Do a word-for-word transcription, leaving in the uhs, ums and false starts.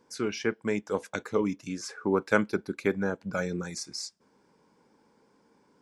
also a shipmate of Acoetes, who attempted to kidnap Dionysus.